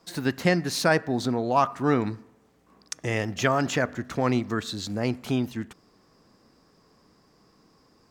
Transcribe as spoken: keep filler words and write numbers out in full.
to the ten disciples in a locked room, and John chapter twenty, verses nineteen through twenty.